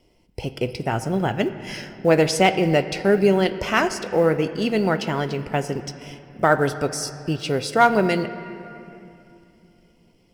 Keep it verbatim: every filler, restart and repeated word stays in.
pick in two thousand eleven, whether set in the turbulent past or the even more challenging present. Barbara's books feature strong women